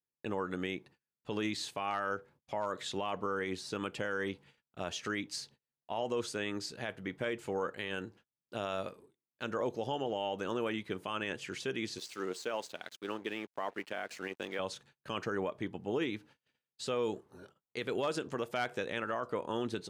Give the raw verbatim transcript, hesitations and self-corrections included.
in order to meet police, fire, parks, libraries, cemetery, uh, streets. All those things have to be paid for. And uh, under Oklahoma law, the only way you can finance your cities is through a sales tax. We don't get any property tax or anything else, contrary to what people believe. So if it wasn't for the fact that Anadarko owns its